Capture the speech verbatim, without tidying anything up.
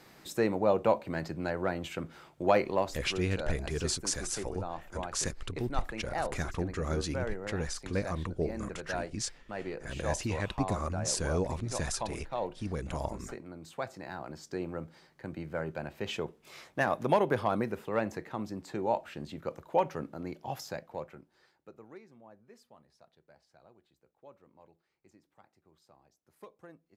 Theme are well documented and they range from weight loss. Ashley had painted a successful and acceptable picture of cattle drowsing picturesquely under walnut trees, and as he had begun, so of necessity, he went on. Sitting and sweating it out in a steam room can be very beneficial. Now, the model behind me, the Florenta, comes in two options. You've got the quadrant and the offset quadrant. But the reason why this one is such a bestseller, which is the quadrant model, is its practical size. The footprint is